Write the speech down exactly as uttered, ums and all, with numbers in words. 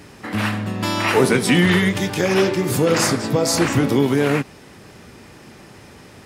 Osais-tu qui quelquefois se passe peu trop bien?